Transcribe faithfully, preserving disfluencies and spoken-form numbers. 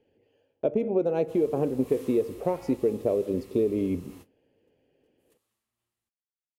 Uh, people with an I Q of one hundred fifty as a proxy for intelligence clearly